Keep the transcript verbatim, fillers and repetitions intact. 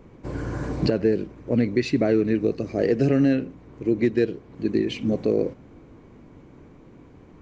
যাদের অনেক বেশি বায়ু নির্গত হয়, এ ধরনের রোগীদের যদি মতো